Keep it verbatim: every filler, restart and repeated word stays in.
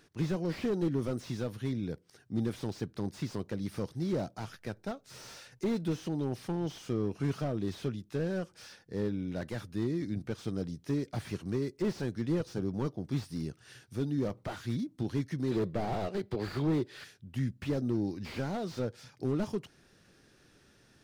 Brisa Rocher est né le vingt-six avril mille neuf cent soixante-seize en Californie, à Arcata, et de son enfance rurale et solitaire, elle a gardé une personnalité affirmée et singulière, c'est le moins qu'on puisse dire. Venue à Paris pour écumer les bars et pour jouer du piano jazz, on l'a retrouvée